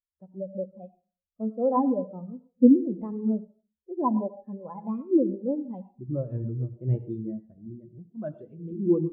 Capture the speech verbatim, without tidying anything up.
Cập nhật được thầy. Con số đó giờ còn chín phần trăm thôi. Tức là một thành quả đáng mừng đúng không thầy? Đúng rồi, em đúng rồi. Cái này thì phải ghi nhận. Các bạn trẻ em lấy quên